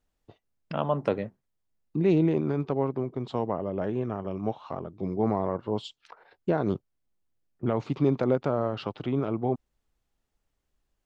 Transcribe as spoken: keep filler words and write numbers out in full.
اه منطقي. ليه؟ لان انت برضو ممكن تصاب على العين، على المخ، على الجمجمة، على الراس. يعني لو في اتنين تلاتة شاطرين قلبهم